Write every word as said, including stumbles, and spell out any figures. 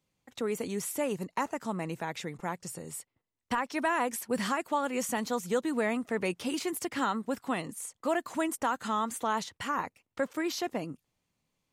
Factories that use safe and ethical manufacturing practices. Pack your bags with high-quality essentials you'll be wearing for vacations to come with Quince. Go to quince dot com slash pack for free shipping